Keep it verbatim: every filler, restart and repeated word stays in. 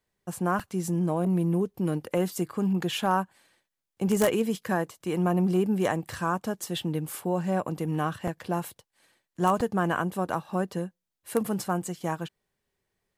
was nach diesen neun Minuten und elf Sekunden geschah, in dieser Ewigkeit, die in meinem Leben wie ein Krater zwischen dem Vorher und dem Nachher klafft, lautet meine Antwort auch heute, fünfundzwanzig Jahre später.